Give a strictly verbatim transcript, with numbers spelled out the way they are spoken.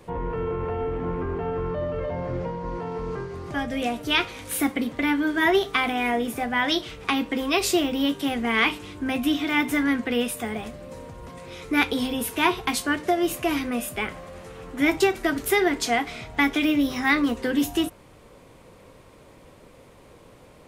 Podujatia sa pripravovali a realizovali aj pri našej rieke Váh v medzihradzovom priestore, na ihriskách a športoviskách mesta. K začiatkom cé vé č patrili hlavne turistické